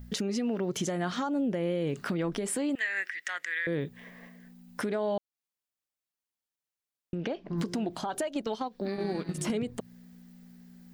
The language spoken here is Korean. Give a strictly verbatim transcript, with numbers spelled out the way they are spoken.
중심으로 디자인을 하는데 그럼 여기에 쓰이는 글자들을 그려 게 음. 보통 뭐 과제기도 하고 음. 재밌다.